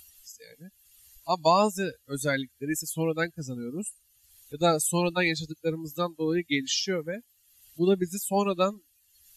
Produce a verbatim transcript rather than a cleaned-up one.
yani. Ama bazı özellikleri ise sonradan kazanıyoruz. Ya da sonradan yaşadıklarımızdan dolayı gelişiyor ve bu da bizi sonradan